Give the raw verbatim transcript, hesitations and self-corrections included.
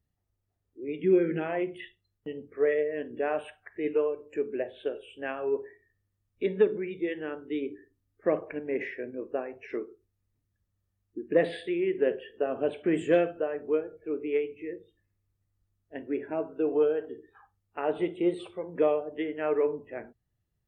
We do unite in prayer and ask thee, Lord, to bless us now in the reading and the proclamation of thy truth. We bless thee that thou hast preserved thy word through the ages, and we have the word as it is from God in our own tongue.